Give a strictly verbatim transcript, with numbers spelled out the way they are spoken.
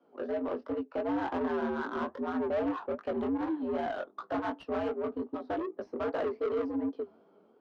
وزي ما قلت لك كده انا قعدت معاها امبارح واتكلمنا، هي اقتنعت شويه بوجهه نظري، بس برضه قالت لي لازم انت